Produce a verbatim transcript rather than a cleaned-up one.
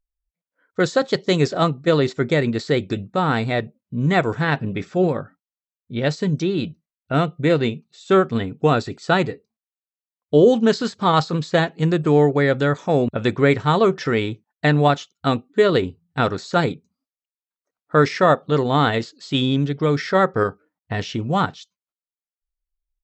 For such a thing as Unc' Billy's forgetting to say good-bye had never happened before. Yes, indeed, Unc' Billy certainly was excited. Old Missus Possum sat in the doorway of their home of the great hollow tree and watched Unc' Billy out of sight. Her sharp little eyes seemed to grow sharper as she watched.